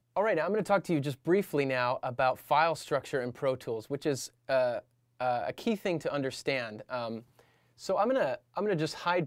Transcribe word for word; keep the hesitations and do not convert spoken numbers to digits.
All right, now I'm going to talk to you just briefly now about file structure in Pro Tools, which is uh, uh, a key thing to understand. Um, so I'm going to I'm going to just hide